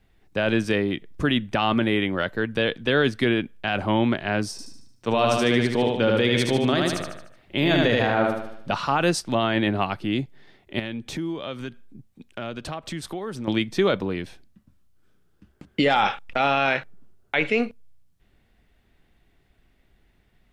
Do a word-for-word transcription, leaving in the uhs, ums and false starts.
That is a pretty dominating record. They're, they're as good at home as the Las Vegas, Gold, the Vegas Golden Knights are. And they have the hottest line in hockey and two of the uh, the top two scorers in the league too, I believe. Yeah, uh, I think